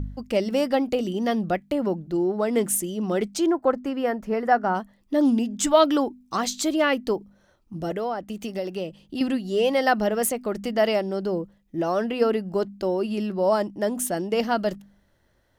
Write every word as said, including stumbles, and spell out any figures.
ಕೆಲ್ವೇ ಗಂಟೆಲಿ ನನ್ ಬಟ್ಟೆ ಒಗ್ದು, ಒಣಗ್ಸಿ, ಮಡ್ಚಿನೂ ಕೊಡ್ತೀವಿ ಅಂತ್ ಹೇಳ್ದಾಗ ನಂಗ್ ನಿಜ್ವಾಗ್ಲೂ ಆಶ್ಚರ್ಯ ಆಯ್ತು. ಬರೋ ಅತಿಥಿಗಳ್ಗೆ ಇವ್ರು ಏನೆಲ್ಲ ಭರವಸೆ ಕೊಡ್ತಿದಾರೆ ಅನ್ನೋದು ಲಾಂಡ್ರಿಯೋರಿಗ್ ಗೊತ್ತೋ ಇಲ್ವೋ ಅಂತ ನಂಗ್ ಸಂದೇಹ ಬರ್ತಿದೆ.